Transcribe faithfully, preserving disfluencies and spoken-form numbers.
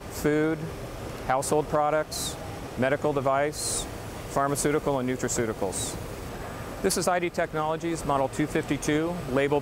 food, household products, medical device, pharmaceutical and nutraceuticals. This is I D Technologies Model two fifty-two, labeled